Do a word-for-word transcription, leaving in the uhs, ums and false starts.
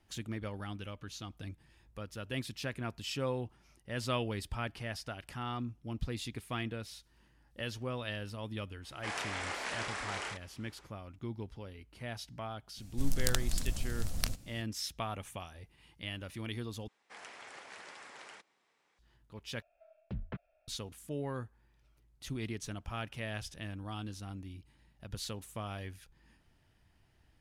week. Maybe I'll round it up or something. But uh, thanks for checking out the show. As always, podcast dot com, one place you can find us, as well as all the others, iTunes, Apple Podcasts, Mixcloud, Google Play, CastBox, Blueberry, Stitcher, and Spotify. And uh, if you want to hear those old, go check episode four, Two Idiots and a Podcast, and Ron is on the episode five,